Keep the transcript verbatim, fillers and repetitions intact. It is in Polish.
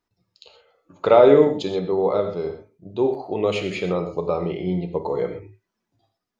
W kraju, gdzie nie było Ewy, duch unosił się nad wodami i niepokojem.